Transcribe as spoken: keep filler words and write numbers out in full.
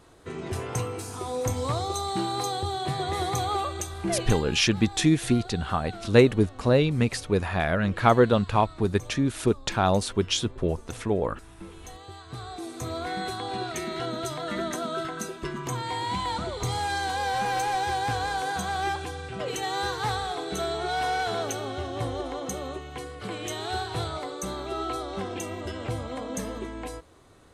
These pillars should be two feet in height, laid with clay mixed with hair and covered on top with the two-foot tiles which support the floor.